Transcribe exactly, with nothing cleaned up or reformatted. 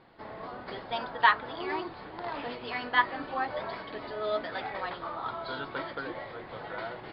Do the same to the back of the earring. Push the earring back and forth and just twist it a little bit like you're winding a watch. So just like put it like the